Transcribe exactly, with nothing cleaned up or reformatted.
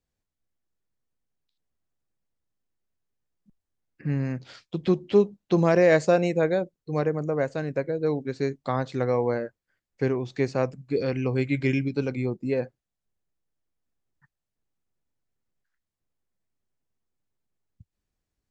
हम्म। तो तु, तु, तुम्हारे ऐसा नहीं था क्या, तुम्हारे मतलब ऐसा नहीं था क्या, जो जैसे कांच लगा हुआ है, फिर उसके साथ ग- लोहे की ग्रिल भी तो लगी होती है।